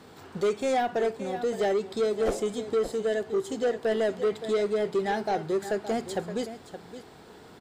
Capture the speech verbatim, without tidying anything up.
देखिए यहाँ पर एक नोटिस जारी किया गया सीजीपीएससी द्वारा कुछ ही देर पहले अपडेट किया गया दिनांक आप देख सकते हैं छब्बीस